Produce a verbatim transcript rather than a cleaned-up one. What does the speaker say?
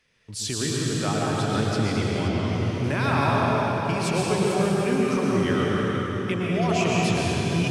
Series for the Dodgers in nineteen eighty-one. Now he's hoping for a new career in Washington.